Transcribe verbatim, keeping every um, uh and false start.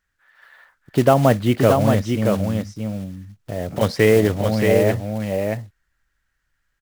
Que dá uma dica, dá uma ruim, dica assim, ruim, assim, um, é, um conselho, um ruim, conselho é, ruim é